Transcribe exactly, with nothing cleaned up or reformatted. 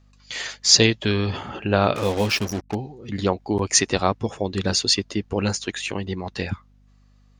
C'est de La Rochefoucauld, Liancourt, et cætera pour fonder la Société pour l'instruction élémentaire.